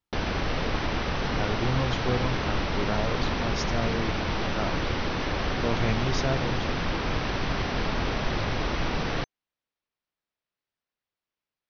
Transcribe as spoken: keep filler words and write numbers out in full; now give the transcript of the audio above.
Algunos fueron capturados, más tarde ejecutados. Los jenízaros